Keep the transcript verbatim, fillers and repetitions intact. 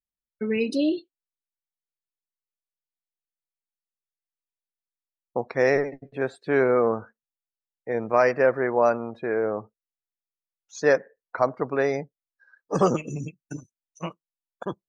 Ready? Okay, just to invite everyone to sit comfortably.